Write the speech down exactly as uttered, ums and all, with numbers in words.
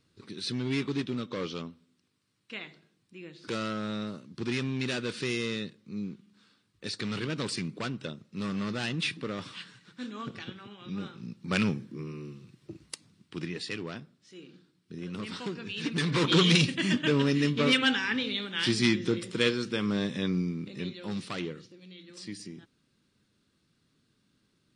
Se m'havia acudit una cosa. Què? Digues. Que podríem mirar de fer... És que hem arribat als cinquanta. No, no d'anys, però... No, encara no, home. No, bueno, podria ser-ho, eh? Sí. Dir, no, anem pel camí, anem pel camí. De moment anem pel... I anem anant, i anem anant. Sí, sí, sí tots sí. tres estem en, en, en on fire. Estem en ello. Sí, sí.